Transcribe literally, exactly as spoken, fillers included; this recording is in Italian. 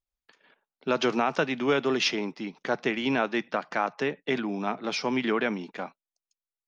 La giornata di due adolescenti, Caterina detta Kate e Luna, la sua migliore amica.